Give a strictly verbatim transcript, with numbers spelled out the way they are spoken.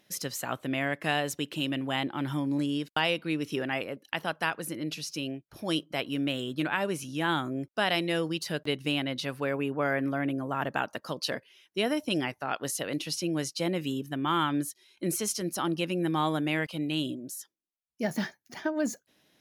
of South America as we came and went on home leave. I agree with you. And I I thought that was an interesting point that you made. You know, I was young, but I know we took advantage of where we were and learning a lot about the culture. The other thing I thought was so interesting was Genevieve, the mom's insistence on giving them all American names. Yeah, that, that was